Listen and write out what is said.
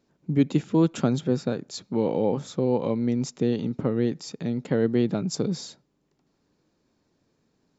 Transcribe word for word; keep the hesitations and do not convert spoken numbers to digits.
beautiful transvestites were also a mainstay in parades and cabaret dances